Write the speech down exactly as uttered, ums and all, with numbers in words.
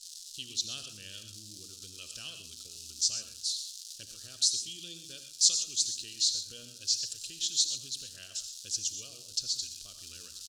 He was not a man who would have been left out in the cold in silence, and perhaps the feeling that such was the case had been as efficacious on his behalf as his well-attested popularity.